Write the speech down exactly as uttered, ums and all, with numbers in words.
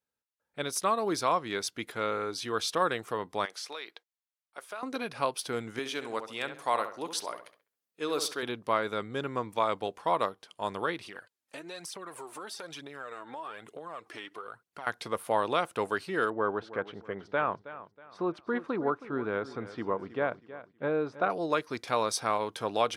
And it's not always obvious because you are starting from a blank slate. I found that it helps to envision what the end product looks like, illustrated by the minimum viable product on the right here, and then sort of reverse engineer in our mind or on paper back to the far left over here where we're sketching things down. So let's briefly work through this and see what we get, as that will likely tell us how to logically